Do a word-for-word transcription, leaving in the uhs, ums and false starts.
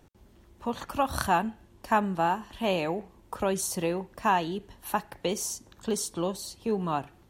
Pwll crochan, camfa, rhew, croesryw, caib, ffacbys, clustlws, hiwmor.